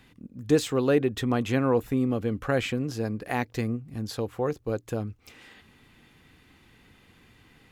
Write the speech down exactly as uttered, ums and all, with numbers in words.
disrelated to my general theme of impressions and acting and so forth, but um,